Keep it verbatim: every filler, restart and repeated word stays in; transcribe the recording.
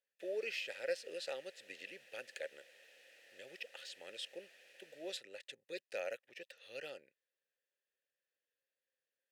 पूरे शहरस ٲس आमٕژ बिजली बंद करनہٕ مےٚ وُچھ आसमानस کُن تہٕ گوس لچھِ بٔدۍ تارک وُچھِتھ حٲران